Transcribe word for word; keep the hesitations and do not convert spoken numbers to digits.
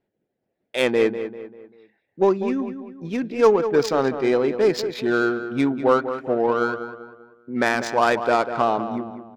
And it well, you you deal with this on a daily basis. You're you work for mass live dot com. You